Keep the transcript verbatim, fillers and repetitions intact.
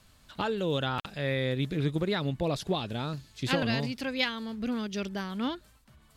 Allora, eh, recuperiamo un po' la squadra? Ci sono? Allora, ritroviamo Bruno Giordano.